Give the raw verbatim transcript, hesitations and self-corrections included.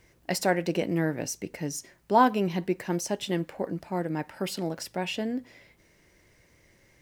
I started to get nervous because blogging had become such an important part of my personal expression.